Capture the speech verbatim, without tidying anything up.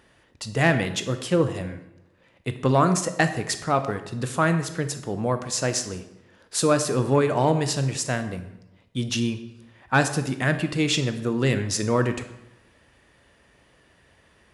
to damage or kill him. It belongs to ethics proper to define this principle more precisely, so as to avoid all misunderstanding, for example, as to the amputation of the limbs in order to